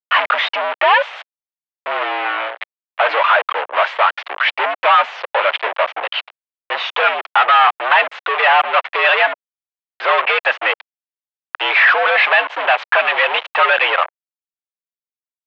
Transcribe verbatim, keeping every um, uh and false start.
Heiko, stimmt das? Also Heiko, was sagst du? Stimmt das oder stimmt das nicht? Es stimmt, aber meinst du, wir haben noch Ferien? So geht es nicht. Die Schule schwänzen, das können wir nicht tolerieren.